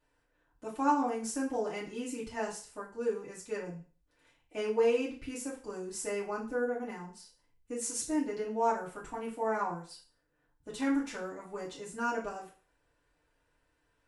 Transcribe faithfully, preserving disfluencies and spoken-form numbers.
The following simple and easy test for glue is given. A weighed piece of glue, say one third of an ounce, is suspended in water for twenty-four hours, the temperature of which is not above